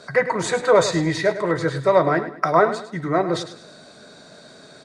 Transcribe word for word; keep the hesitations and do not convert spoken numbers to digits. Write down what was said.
Aquest concepte va ser iniciat per l'exèrcit alemany abans i durant la